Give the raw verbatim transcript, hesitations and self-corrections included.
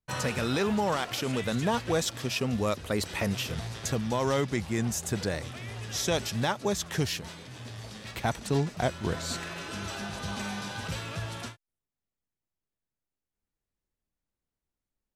Take a little more action with a NatWest Cushion Workplace Pension. Tomorrow begins today. Search NatWest Cushion. Capital at risk.